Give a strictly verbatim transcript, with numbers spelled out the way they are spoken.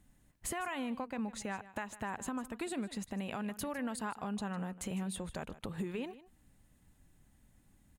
Seuraajien kokemuksia tästä samasta kysymyksestä niin on, että suurin osa on sanonut, että siihen on suhtauduttu hyvin.